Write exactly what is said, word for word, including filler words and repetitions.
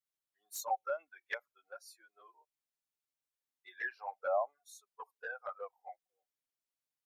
Une centaine de gardes nationaux et les gendarmes se portèrent à leur rencontre.